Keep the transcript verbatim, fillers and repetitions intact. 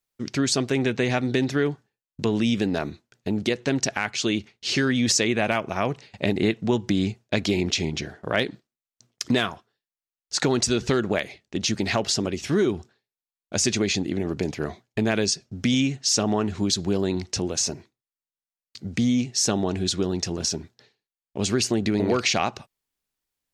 through something that they haven't been through, believe in them and get them to actually hear you say that out loud, and it will be a game changer, all right? Now, let's go into the third way that you can help somebody through a situation that you've never been through, and that is be someone who's willing to listen. Be someone who's willing to listen. I was recently doing a workshop